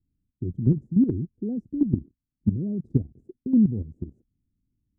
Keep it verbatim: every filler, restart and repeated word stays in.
which makes you less busy. Mail checks, invoices,